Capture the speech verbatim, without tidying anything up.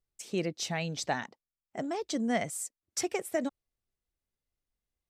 here to change that. Imagine this. Tickets that